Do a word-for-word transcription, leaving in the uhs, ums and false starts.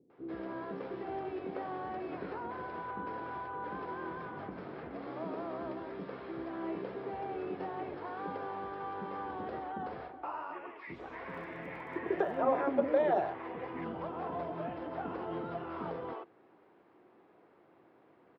What the hell happened there?